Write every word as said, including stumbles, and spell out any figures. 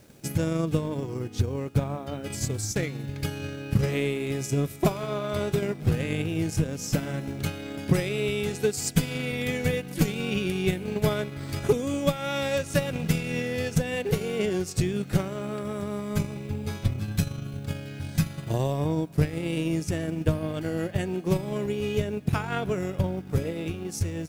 the Lord your God. So sing. Praise the Father, praise the Son, praise the Spirit, three in one, who was and is and is to come. All praise and honor and glory and power, all praise His